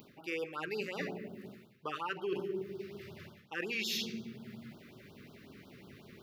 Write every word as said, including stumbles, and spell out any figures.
के मानी है बहादुर, हरीश,